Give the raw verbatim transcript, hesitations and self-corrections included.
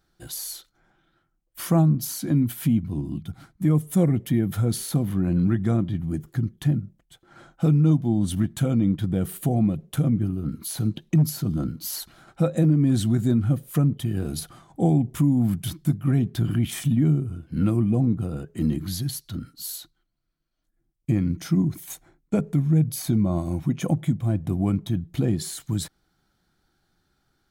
Yes. France enfeebled, the authority of her sovereign regarded with contempt, her nobles returning to their former turbulence and insolence, her enemies within her frontiers, all proved the great Richelieu no longer in existence. In truth, that the Red Simar which occupied the wonted place was